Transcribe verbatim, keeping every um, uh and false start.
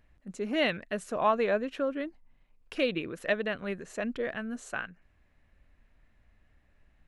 And to him, as to all the other children, Katie was evidently the center and the sun.